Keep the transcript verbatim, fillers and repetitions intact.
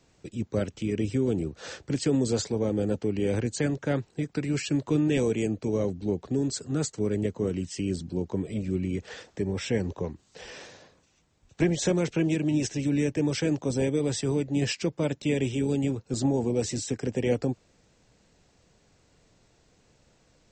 і партії регіонів. При цьому, за словами Анатолія Гриценка, Віктор Ющенко не орієнтував блок Нунц на створення коаліції з блоком Юлії Тимошенко. Сама ж прем'єр-міністр Юлія Тимошенко заявила сьогодні, що партія регіонів змовилась із секретаріатом